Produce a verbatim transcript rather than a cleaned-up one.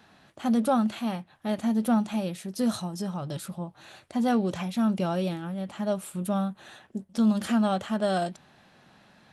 他的状态，而且他的状态也是最好最好的时候。他在舞台上表演，而且他的服装都能看到他的